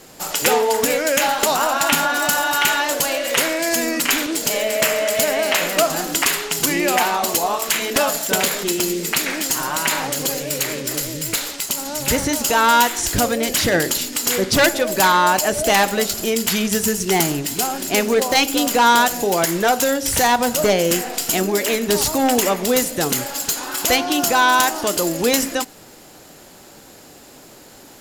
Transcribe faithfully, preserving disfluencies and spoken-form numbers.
This is God's covenant church, the church of God established in Jesus' name. And we're thanking God for another Sabbath day, and we're in the school of wisdom. Thanking God for the wisdom